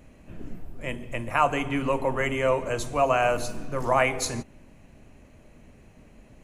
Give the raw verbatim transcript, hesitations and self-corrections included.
and, and how they do local radio, as well as the rights and